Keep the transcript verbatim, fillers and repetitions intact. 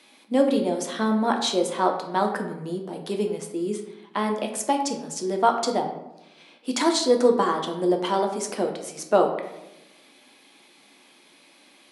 Nobody knows how much she has helped Malcolm and me by giving us these and expecting us to live up to them. He touched a little badge on the lapel of his coat as he spoke.